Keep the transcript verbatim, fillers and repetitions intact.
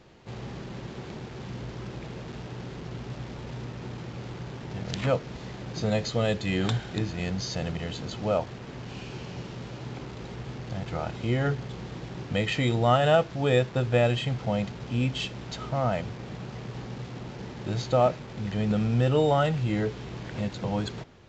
There we go. So the next one I do is in centimeters as well. I draw it here. Make sure you line up with the vanishing point each time. This dot, you're doing the middle line here, and it's always